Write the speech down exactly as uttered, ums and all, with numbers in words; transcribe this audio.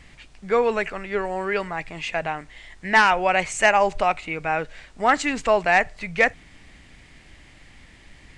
go like on your Unreal Mac and shut down. Now, what I said I'll talk to you about. Once you install that, to get